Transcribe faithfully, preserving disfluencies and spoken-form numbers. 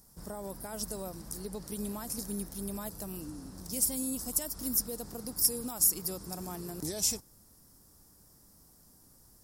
Право каждого либо принимать, либо не принимать. Там, если они не хотят, в принципе, эта продукция и у нас идет нормально. Я считаю,